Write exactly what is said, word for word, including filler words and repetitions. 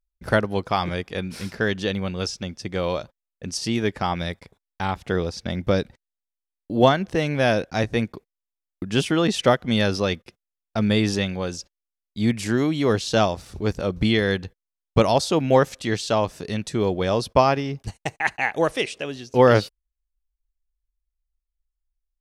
incredible comic, and encourage anyone listening to go and see the comic after listening. But one thing that I think just really struck me as like amazing was you drew yourself with a beard, but also morphed yourself into a whale's body or a fish. That was just or a